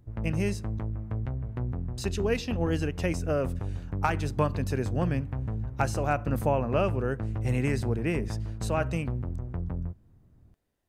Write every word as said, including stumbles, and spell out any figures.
in his situation? Or is it a case of, I just bumped into this woman, I so happen to fall in love with her, and it is what it is? So I think